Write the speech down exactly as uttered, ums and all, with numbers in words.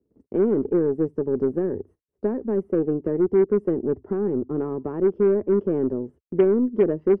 and irresistible desserts. Start by saving thirty-three percent with Prime on all body care and candles. Then get a